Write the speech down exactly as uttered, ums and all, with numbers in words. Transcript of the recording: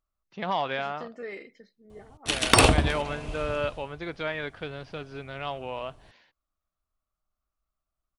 挺好的呀。针对就是 V R。对，我感觉我们的我们这个专业的课程设置能让我